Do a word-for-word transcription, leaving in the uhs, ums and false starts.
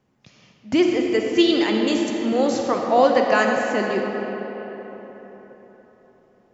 This is the scene I missed most from all the guns salute.